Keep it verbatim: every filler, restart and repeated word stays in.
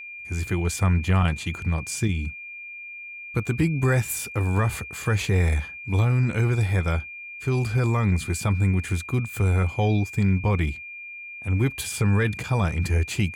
as if it was some giant she could not see. But the big breaths of rough, fresh air, blown over the heather, filled her lungs with something which was good for her whole thin body, and whipped some red colour into her cheeks